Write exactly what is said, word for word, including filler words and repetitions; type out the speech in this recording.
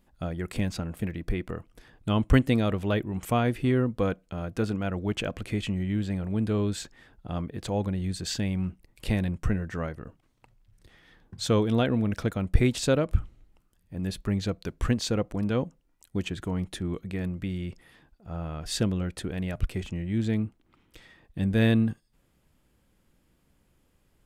uh, your Canson Infinity paper. Now I'm printing out of Lightroom five here, but uh, it doesn't matter which application you're using on Windows. Um, it's all going to use the same Canon printer driver. So in Lightroom, I'm going to click on Page Setup, and this brings up the Print Setup window, which is going to, again, be uh, similar to any application you're using. And then